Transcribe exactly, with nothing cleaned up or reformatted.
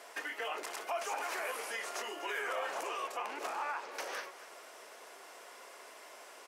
Be gone. I'll go again. One of these two will die.